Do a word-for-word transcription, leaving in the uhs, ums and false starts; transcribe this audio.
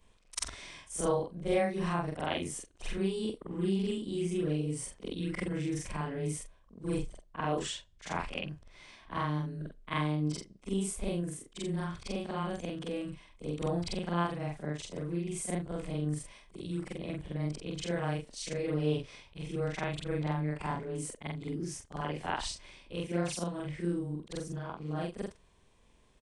So there you have it, guys. Three really easy ways that you can reduce calories without tracking. Um, and these things do not take a lot of thinking. They don't take a lot of effort. They're really simple things that you can implement into your life straight away if you are trying to bring down your calories and lose body fat. If you're someone who does not like the